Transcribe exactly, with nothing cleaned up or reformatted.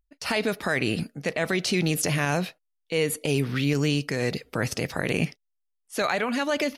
type of party that every two needs to have is a really good birthday party. So I don't have like a